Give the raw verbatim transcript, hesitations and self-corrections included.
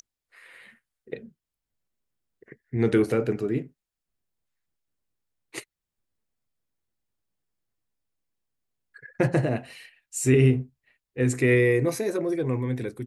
Eh, ¿No te gustaba tanto Di? Sí, es que, no sé, esa música normalmente la escucho